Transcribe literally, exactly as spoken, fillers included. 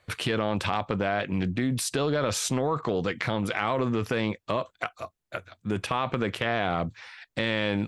kit on top of that, and the dude's still got a snorkel that comes out of the thing up the top of the cab, and